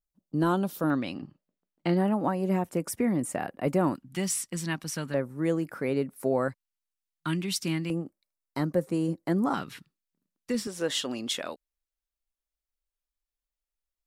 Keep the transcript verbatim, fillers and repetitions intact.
non-affirming. And I don't want you to have to experience that. I don't. This is an episode that I've really created for understanding, empathy, and love. This is a Chalene Show.